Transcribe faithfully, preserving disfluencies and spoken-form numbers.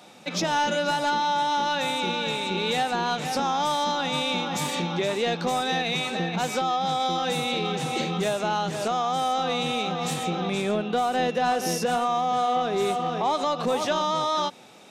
کربلایی یه وقتایی گریه کنه این عزایی، یه وقتایی میون داره دسته هایی. آقا کجا